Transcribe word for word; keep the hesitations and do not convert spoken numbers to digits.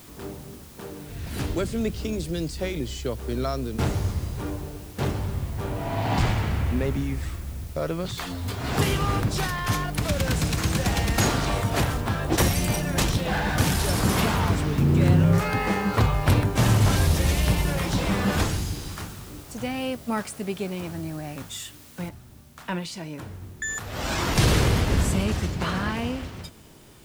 We're from the Kingsman Tailors shop in London. Maybe you've heard of us? Today marks the beginning of a new age. Wait, I'm gonna show you. Say goodbye